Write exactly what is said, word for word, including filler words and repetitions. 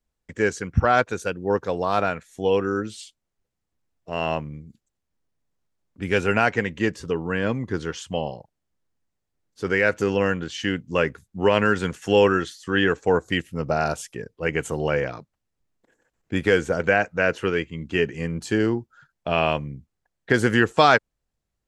this in practice, I'd work a lot on floaters, um, because they're not going to get to the rim because they're small. So they have to learn to shoot like runners and floaters three or four feet from the basket, like it's a layup, because that that's where they can get into. Um, because if you're five